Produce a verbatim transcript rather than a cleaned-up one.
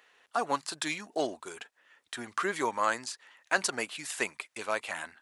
I want to do you all good, to improve your minds, and to make you think if I can.